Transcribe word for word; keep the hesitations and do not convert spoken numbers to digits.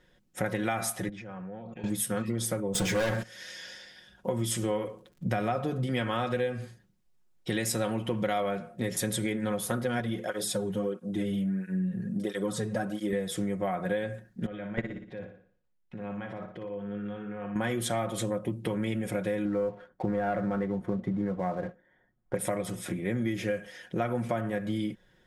fratellastri, diciamo, ho vissuto anche questa cosa, cioè ho vissuto dal lato di mia madre, che lei è stata molto brava, nel senso che nonostante magari avesse avuto dei- mh, delle cose da dire su mio padre, non le ha mai dette. Non ha mai fatto, non, non- non ha mai usato soprattutto me e mio fratello come arma nei confronti di mio padre per farlo soffrire. Invece la compagna di